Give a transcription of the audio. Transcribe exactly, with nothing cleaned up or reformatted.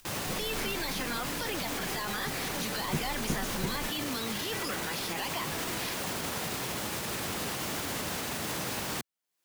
T V nasional peringkat pertama juga agar bisa semakin menghibur masyarakat.